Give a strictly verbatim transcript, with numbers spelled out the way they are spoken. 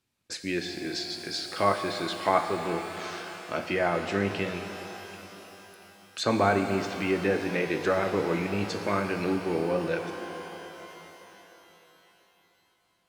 Let's be as, as, as cautious as possible. Uh, if you're out drinking, somebody needs to be a designated driver, or you need to find an Uber or a Lyft.